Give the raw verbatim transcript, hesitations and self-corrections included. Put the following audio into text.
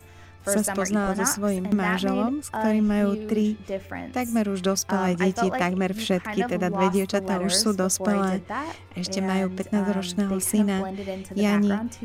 sa spoznala so svojím manželom, s ktorým majú tri takmer už dospelé deti, takmer všetky, teda dve dievčatá už sú dospelé, ešte majú pätnásťročného syna Jani.